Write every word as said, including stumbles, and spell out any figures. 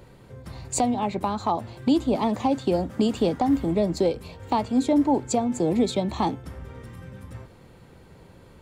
三月二十八号，李铁案开庭，李铁当庭认罪，法庭宣布将择日宣判。